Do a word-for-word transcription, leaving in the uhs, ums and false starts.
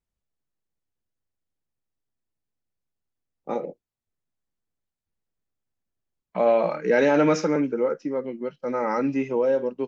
اه. آه، يعني انا مثلا دلوقتي بقى كبرت، انا عندي هوايه برضو